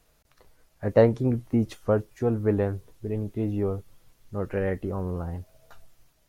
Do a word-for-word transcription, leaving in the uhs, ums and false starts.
Attacking these virtual villains will increase your notoriety online.